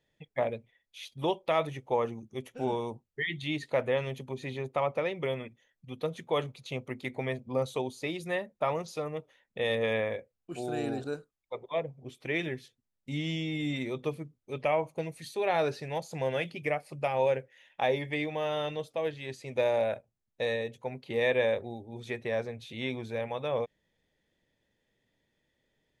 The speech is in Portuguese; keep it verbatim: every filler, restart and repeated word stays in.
Cara, lotado de código. Eu, tipo, eu perdi esse caderno, tipo, esses dias eu tava até lembrando do tanto de código que tinha, porque come... lançou o seis, né? Tá lançando é, Os trailers, o... né? agora, os trailers. E eu tô, fi- eu tava ficando fissurado, assim, nossa, mano, olha que gráfico da hora. Aí veio uma nostalgia, assim, da, é, de como que era o- os G T As antigos, era mó da hora.